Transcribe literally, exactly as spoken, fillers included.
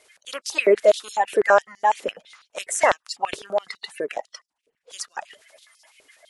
It appeared that he had forgotten nothing except what he wanted to forget, his wife.